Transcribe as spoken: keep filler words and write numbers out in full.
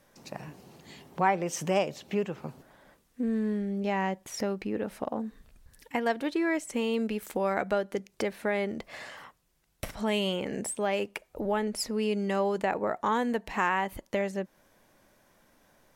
Uh, while it's there, it's beautiful. Mm, yeah, it's so beautiful. I loved what you were saying before about the different planes. Like, once we know that we're on the path, there's a